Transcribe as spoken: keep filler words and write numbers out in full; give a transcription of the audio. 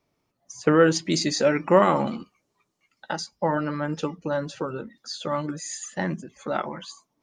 Several species are grown as ornamental plants for their strongly scented flowers.